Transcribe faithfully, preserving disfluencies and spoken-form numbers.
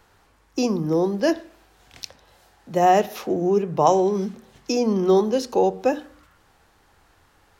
Innånde. Der for ballen innånde skåpet.